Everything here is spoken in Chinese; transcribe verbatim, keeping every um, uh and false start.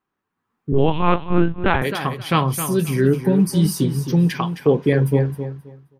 罗哈斯在场上司职攻击型中场或边锋。